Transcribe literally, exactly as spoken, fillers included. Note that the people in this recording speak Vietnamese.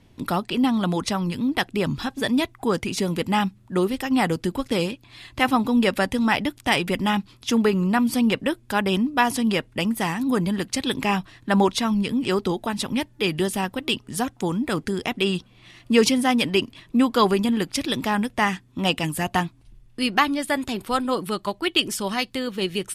Có kỹ năng là một trong những đặc điểm hấp dẫn nhất của thị trường Việt Nam đối với các nhà đầu tư quốc tế. Theo Phòng Công nghiệp và Thương mại Đức tại Việt Nam, trung bình năm doanh nghiệp Đức có đến ba doanh nghiệp đánh giá nguồn nhân lực chất lượng cao là một trong những yếu tố quan trọng nhất để đưa ra quyết định rót vốn đầu tư ép đê i. Nhiều chuyên gia nhận định nhu cầu về nhân lực chất lượng cao nước ta ngày càng gia tăng. Ủy ban Nhân dân thành phố Hà Nội vừa có quyết định số hai mươi tư về việc